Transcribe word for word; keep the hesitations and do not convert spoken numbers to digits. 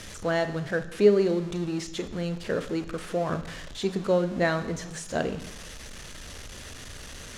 glad when her filial duties gently and carefully performed, she could go down into the study.